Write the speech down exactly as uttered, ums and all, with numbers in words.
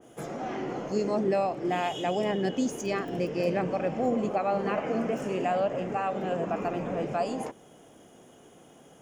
Tuvimos lo, la, la buena noticia de que el Banco República va a donar un desfibrilador en cada uno de los departamentos del país.